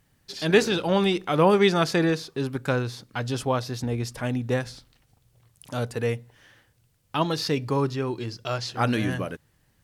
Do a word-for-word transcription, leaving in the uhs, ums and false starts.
And this is only the only reason I say this is because I just watched this nigga's Tiny Desk uh, today. I'm gonna say Gojo is Usher. I knew man. you was about it.